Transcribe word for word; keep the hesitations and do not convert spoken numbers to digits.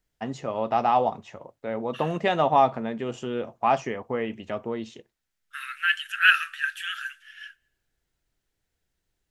篮球，打打网球。对，我冬天的话，可能就是滑雪会比较多一些。啊，那你的爱好比较均衡。